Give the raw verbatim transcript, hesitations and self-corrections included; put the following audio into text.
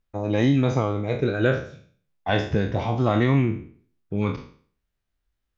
ملايين مثلا ولا مئات الالاف، عايز ت- تحافظ عليهم